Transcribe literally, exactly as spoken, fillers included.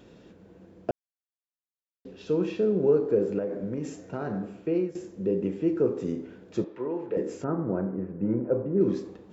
Social workers like Miss Tan face the difficulty to prove that someone is being abused.